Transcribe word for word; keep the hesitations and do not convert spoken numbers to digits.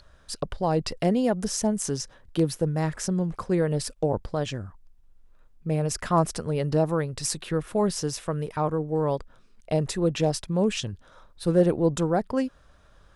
applied to any of the senses gives the maximum clearness or pleasure. Man is constantly endeavoring to secure forces from the outer world and to adjust motion so that it will directly